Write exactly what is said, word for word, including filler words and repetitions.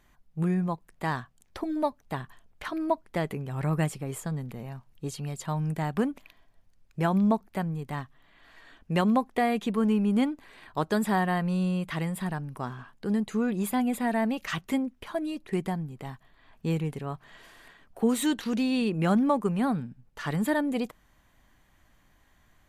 물 먹다, 톡 먹다, 편 먹다 등 여러 가지가 있었는데요. 이 중에 정답은 면 먹다입니다. 면 먹다의 기본 의미는 어떤 사람이 다른 사람과 또는 둘 이상의 사람이 같은 편이 되답니다. 예를 들어 고수 둘이 면 먹으면 다른 사람들이